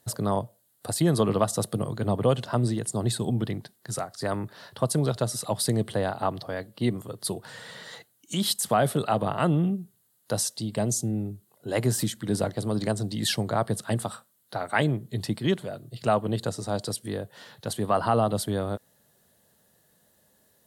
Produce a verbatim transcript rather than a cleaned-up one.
was genau passieren soll oder was das genau bedeutet, haben sie jetzt noch nicht so unbedingt gesagt. Sie haben trotzdem gesagt, dass es auch Singleplayer-Abenteuer geben wird. So. Ich zweifle aber an, dass die ganzen Legacy-Spiele, sag ich jetzt mal, die ganzen, die es schon gab, jetzt einfach da rein integriert werden. Ich glaube nicht, dass es heißt, dass wir, dass wir Valhalla, dass wir